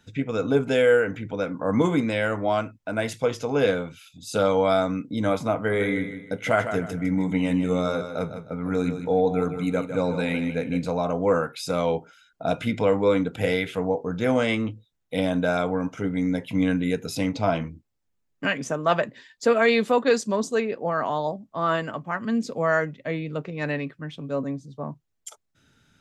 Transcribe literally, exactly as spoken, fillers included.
The people that live there and people that are moving there want a nice place to live. So, um, you know, it's not very attractive to be moving into a, a, a really older, beat up building that needs a lot of work. So uh, people are willing to pay for what we're doing, and uh, we're improving the community at the same time. Nice. I love it. So are you focused mostly or all on apartments, or are you looking at any commercial buildings as well?